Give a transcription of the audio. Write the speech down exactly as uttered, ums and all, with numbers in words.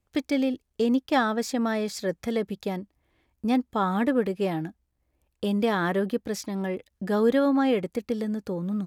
ഹോസ്പിറ്റലിൽ എനിക്ക് ആവശ്യമായ ശ്രദ്ധ ലഭിക്കാൻ ഞാൻ പാടുപെടുകയാണ്. എൻറെ ആരോഗ്യപ്രശ്നങ്ങൾ ഗൗരവമായി എടുത്തിട്ടില്ലെന്ന് തോന്നുന്നു.